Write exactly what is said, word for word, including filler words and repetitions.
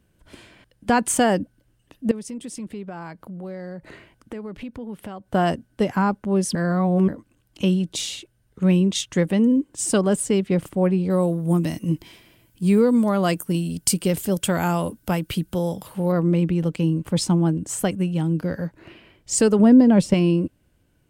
That said, there was interesting feedback where there were people who felt that the app was their own age range driven. So let's say if you're a forty-year-old woman, you're more likely to get filtered out by people who are maybe looking for someone slightly younger. So the women are saying